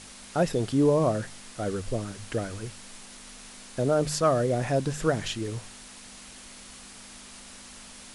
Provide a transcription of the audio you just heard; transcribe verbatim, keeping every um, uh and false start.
"I think you are," I replied dryly. "And I'm sorry I had to thrash you."